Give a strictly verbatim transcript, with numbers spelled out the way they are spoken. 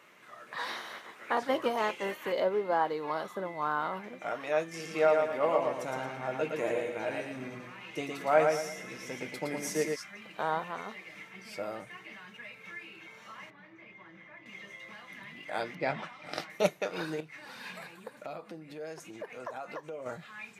I think it happens to everybody once in a while. I mean, I just be out the door all the time. I looked at it and I didn't think twice. It said the twenty-sixth. Uh-huh. So, I got my family up and dressed and was out the door.